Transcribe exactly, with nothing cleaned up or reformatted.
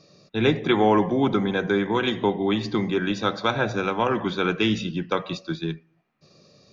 Elektrivoolu puudumine tõi volikogu istungil lisaks vähesele valgusele teisigi takistusi.